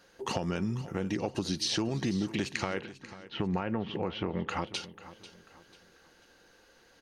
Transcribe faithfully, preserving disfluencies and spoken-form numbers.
kommen, wenn die Opposition die Möglichkeit zur Meinungsäußerung hat.